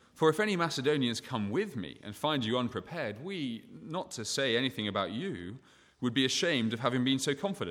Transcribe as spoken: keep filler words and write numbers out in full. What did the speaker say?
For if any Macedonians come with me and find you unprepared, we, not to say anything about you, would be ashamed of having been so confident.